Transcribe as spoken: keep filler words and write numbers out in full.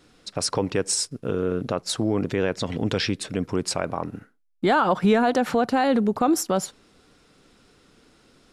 Was kommt jetzt äh, dazu und wäre jetzt noch ein Unterschied zu den Polizeibeamten? Ja, auch hier halt der Vorteil, du bekommst was.